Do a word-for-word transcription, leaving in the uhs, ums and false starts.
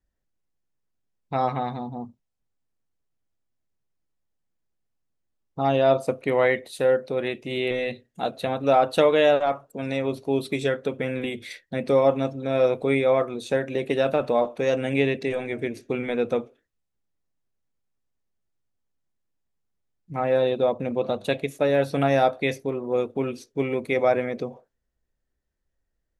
हाँ हाँ हाँ हाँ। हाँ यार, सबकी वाइट शर्ट तो रहती है। अच्छा, मतलब अच्छा हो गया यार आपने उसको उसकी शर्ट तो पहन ली। नहीं तो और मतलब कोई और शर्ट लेके जाता तो आप तो यार नंगे रहते होंगे फिर स्कूल में तो तब। हाँ यार, ये तो आपने बहुत अच्छा किस्सा यार सुनाया आपके स्कूल स्कूल स्कूल के बारे में तो।